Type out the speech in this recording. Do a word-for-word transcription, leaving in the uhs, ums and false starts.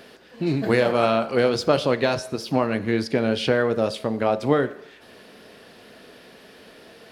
We have a we have a special guest this morning who's going to share with us from God's Word.